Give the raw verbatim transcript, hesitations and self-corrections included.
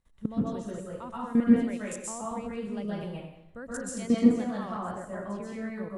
Tumultuously, off-minutes breaks, all bravely legging it. Bursts of dense hill and hollows, their ulterior